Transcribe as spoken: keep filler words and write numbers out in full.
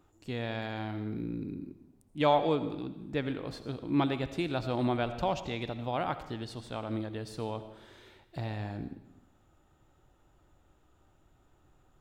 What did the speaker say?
Och, eh, ja, och det vill om man lägger till, alltså om man väl tar steget att vara aktiv i sociala medier, så eh,